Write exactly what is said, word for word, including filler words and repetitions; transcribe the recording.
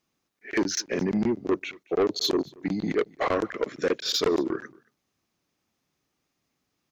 His enemy would also be a part of that soul.